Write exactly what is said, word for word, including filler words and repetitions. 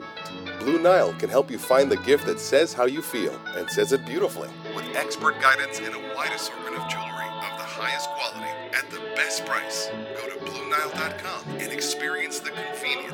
Blue Nile can help you find the gift that says how you feel and says it beautifully. With expert guidance and a wide assortment of jewelry of the highest quality at the best price. Go to Blue Nile dot com and experience the convenience